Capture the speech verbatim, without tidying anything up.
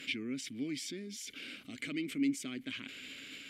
Dangerous voices are coming from inside the house.